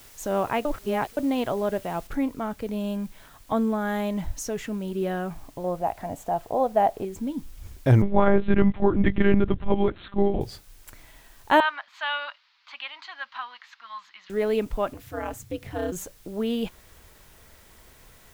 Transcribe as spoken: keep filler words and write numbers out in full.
So I coordinate a lot of our print marketing, online, social media, all of that kind of stuff. All of that is me. And why is it important to get into the public schools? Um, so to get into the public schools is really important for us because we